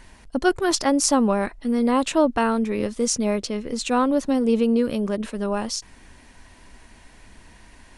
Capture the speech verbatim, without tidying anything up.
A book must end somewhere, and the natural boundary of this narrative is drawn with my leaving New England for the West.